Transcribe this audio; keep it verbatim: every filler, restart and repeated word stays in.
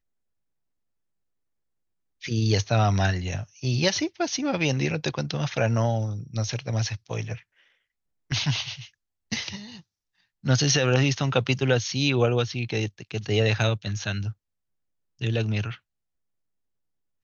Sí, ya estaba mal ya. Y así pues iba bien, yo no te cuento más para no, no hacerte más spoiler. No sé si habrás visto un capítulo así o algo así que te, que te haya dejado pensando de Black Mirror.